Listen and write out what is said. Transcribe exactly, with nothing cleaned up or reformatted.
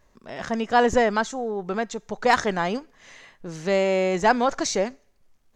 איך אני אקרא לזה, משהו באמת שפוקח עיניים, וזה היה מאוד קשה.